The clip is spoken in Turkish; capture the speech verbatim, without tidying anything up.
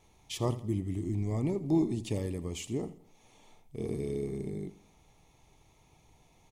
Şark Bülbülü ünvanı bu hikayeyle başlıyor. Ee,